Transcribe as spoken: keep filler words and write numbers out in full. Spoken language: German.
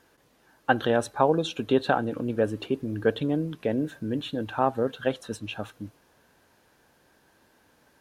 Andreas Paulus studierte an den Universitäten in Göttingen, Genf, München und Harvard Rechtswissenschaften.